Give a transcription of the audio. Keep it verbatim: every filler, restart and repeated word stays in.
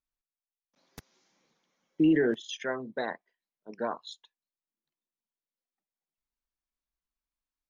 Peter shrunk back, aghast.